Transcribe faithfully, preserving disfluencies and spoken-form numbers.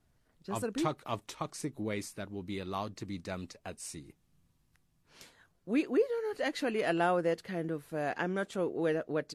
Just of, to- of toxic waste that will be allowed to be dumped at sea. We we do not actually allow that kind of, uh, I'm not sure whether, what